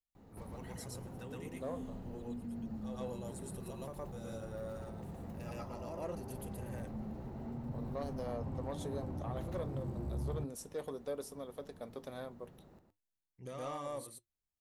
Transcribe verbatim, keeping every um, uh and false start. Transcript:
فاول حسب الدوري. لا والله. اه والله فزت اللقب آه، على ارض توتنهام. والله ده ده ماتش جامد على فكرة، ان من اسباب ان السيتي ياخد الدوري السنة اللي فاتت كان توتنهام برضه. اه بالظبط.